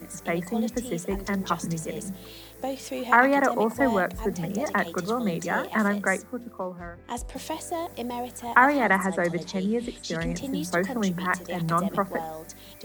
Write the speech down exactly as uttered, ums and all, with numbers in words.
based in the Pacific and Papua New Guinea. Arietta also works with me at Goodwill Media, and I'm grateful to call her. As Professor Emerita, Arietta has over ten years' experience in social impact and non-profit